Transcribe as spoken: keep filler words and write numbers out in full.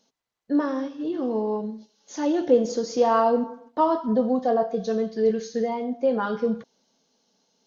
Ma io, sai, io penso sia un po' dovuto all'atteggiamento dello studente, ma anche un po'